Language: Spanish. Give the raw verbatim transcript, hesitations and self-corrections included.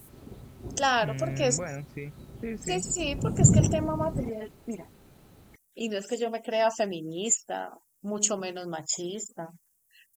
Claro, porque Mm, es, bueno, sí, sí, sí, sí. sí, porque es que el tema material, mira, y no es que yo me crea feminista, mucho menos machista,